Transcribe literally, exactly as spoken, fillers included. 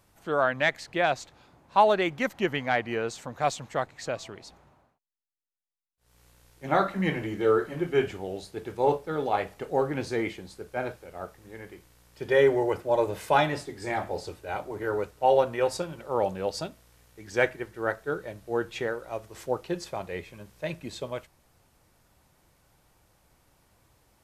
For our next guest, holiday gift-giving ideas from Custom Truck Accessories. In our community, there are individuals that devote their life to organizations that benefit our community. Today, we're with one of the finest examples of that. We're here with Paula Nielsen and Earl Nielsen, Executive Director and Board Chair of the four Kids Foundation, and thank you so much.